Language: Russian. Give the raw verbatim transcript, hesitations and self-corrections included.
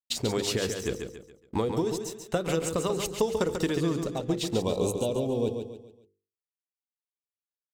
личного счастья. Мой гость также рассказал, что характеризует обычного здорового